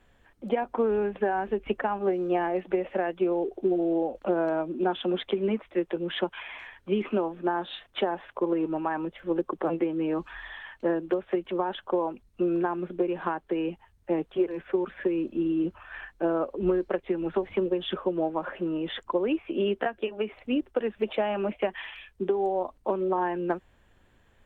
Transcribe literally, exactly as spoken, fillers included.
Дякую за зацікавлення ес бі ес Радіо у е, нашому шкільництві, тому що дійсно в наш час, коли ми маємо цю велику пандемію, е, досить важко нам зберігати е, ті ресурси, і е, ми працюємо зовсім в інших умовах, ніж колись. І так як весь світ призвичаємося до онлайн